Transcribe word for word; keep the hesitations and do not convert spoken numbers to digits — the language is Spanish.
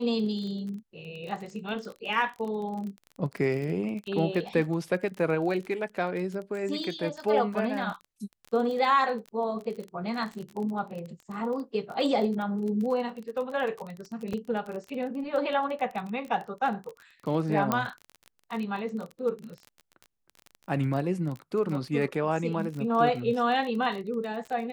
Lenin, eh, Asesino del Zodiaco. Ok, como que Eh, te gusta que te revuelque la cabeza, pues, y que sí, te eso que lo pongan ponen a... a Donnie Darko, que te ponen así como a pensar, uy, que ay, hay una muy buena, que yo todo el mundo le recomiendo esa película, pero es que yo en video es la única que a mí me encantó tanto. ¿Cómo se Se llama? llama Animales Nocturnos. Animales nocturnos. ¿Y de qué va Nocturnos, sí, Animales y no de, y Nocturnos? no de animales, yo juraba esta vaina